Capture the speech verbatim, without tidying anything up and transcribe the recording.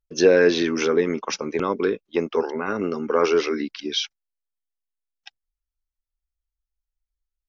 Viatjà a Jerusalem i Constantinoble i en tornà amb nombroses relíquies.